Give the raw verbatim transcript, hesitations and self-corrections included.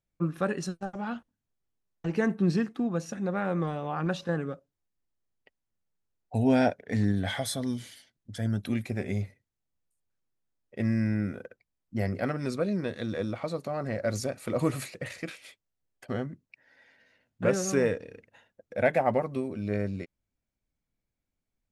الفرق سبعة. بعد كده انتوا نزلتوا، بس احنا بقى ما وقعناش تاني بقى. هو اللي حصل زي ما تقول كده ايه، ان يعني انا بالنسبه لي ان ال- اللي حصل طبعا هي ارزاق في الاول وفي الاخر. تمام. ايوه بس طبعا. راجعه برضو